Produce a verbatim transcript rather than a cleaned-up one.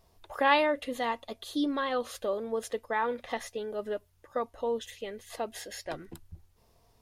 Prior to that, a key milestone was the ground testing of the propulsion subsystem.